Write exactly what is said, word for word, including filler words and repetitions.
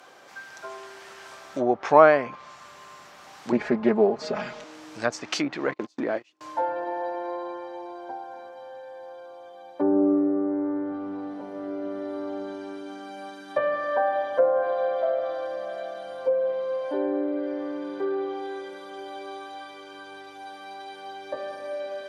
When we're praying, we forgive also. And that's the key to reconciliation.